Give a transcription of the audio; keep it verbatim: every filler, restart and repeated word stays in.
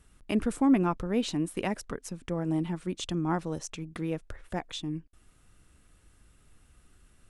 In performing operations, the experts of Dorlin have reached a marvelous degree of perfection.